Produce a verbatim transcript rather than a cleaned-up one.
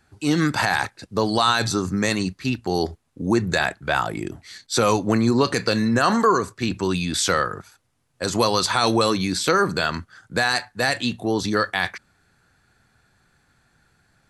impact the lives of many people with that value. So when you look at the number of people you serve, as well as how well you serve them, that, that equals your action.